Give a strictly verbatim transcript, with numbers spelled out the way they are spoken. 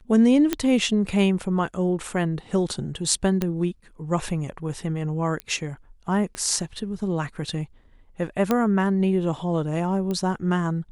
When the invitation came from my old friend Hilton to spend a week roughing it with him in Warwickshire, I accepted with alacrity. If ever a man needed a holiday, I was that man.